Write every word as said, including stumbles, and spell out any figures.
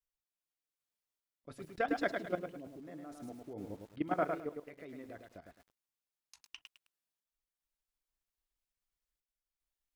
Osiptal cha kidwa tunakunena nas mokwongo gimara ariyo eka ine daktari.